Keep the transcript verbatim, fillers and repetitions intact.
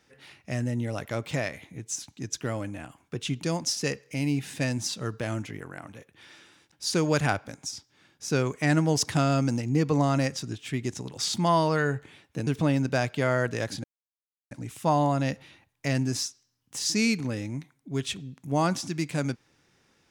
And then you're like, okay, it's it's growing now. But you don't set any fence or boundary around it. So what happens? So animals come and they nibble on it, so the tree gets a little smaller. Then they're playing in the backyard. They accidentally fall on it. And this seedling, which wants to become a